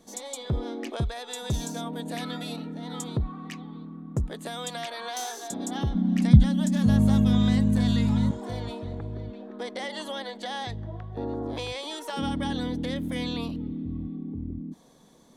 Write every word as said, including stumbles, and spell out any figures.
But baby, we just gon' pretend to be. Pretend we not in love. Take drugs because I suffer mentally. But they just wanna judge. Me and you solve our problems differently.